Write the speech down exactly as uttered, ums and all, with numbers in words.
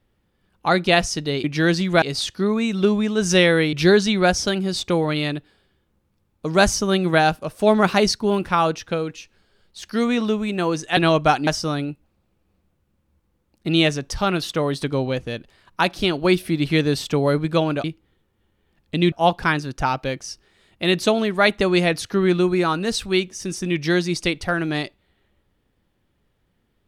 Our guest today, New Jersey is Screwy Louie Lazzeri, Jersey wrestling historian, a wrestling ref, a former high school and college coach. Screwy Louie knows I know about wrestling, and he has a ton of stories to go with it. I can't wait for you to hear this story. We go into and do all kinds of topics, and it's only right that we had Screwy Louie on this week since the New Jersey State Tournament